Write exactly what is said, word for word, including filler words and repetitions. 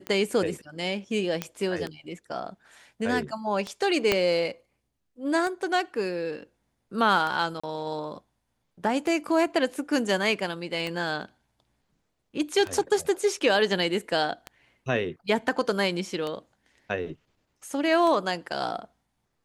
対そうですはい。よね。火が必要はい。じゃないですか。で、なんはい。かもう一人で、なんとなく、まあ、あの、大体こうやったらつくんじゃないかなみたいな、一応はい。ちょっとした知識はあるじゃないですか。はい。やったことないにしろ。はい。それをなんか、